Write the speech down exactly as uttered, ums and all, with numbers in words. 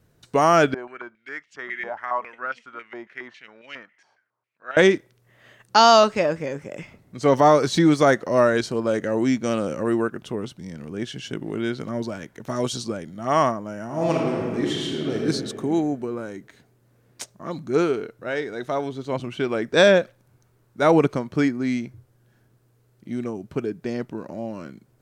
responded would have dictated how the rest of the vacation went, right? Oh, okay, okay, okay. So if I, she was like, all right, so like, are we gonna, are we working towards being in a relationship with this? And I was like, if I was just like, nah, like I don't want to be in a relationship. Like this is cool, but like, I'm good, right? Like if I was just on some shit like that, that would have completely, you know, put a damper on